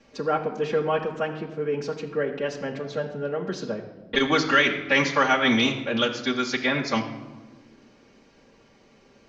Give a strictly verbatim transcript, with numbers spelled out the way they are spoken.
To wrap up the show, Michael, thank you for being such a great guest mentor on Strength in the Numbers today. It was great. Thanks for having me, and let's do this again some